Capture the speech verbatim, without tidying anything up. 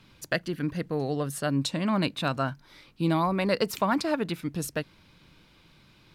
perspective and people all of a sudden turn on each other. You know, I mean, it's fine to have a different perspective.